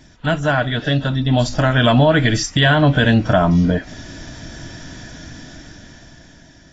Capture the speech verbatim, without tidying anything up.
Nazario tenta di dimostrare l'amore cristiano per entrambe.